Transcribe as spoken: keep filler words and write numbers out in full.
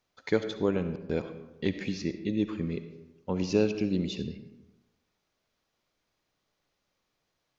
Kurt Wallander, épuisé et déprimé, envisage de démissionner.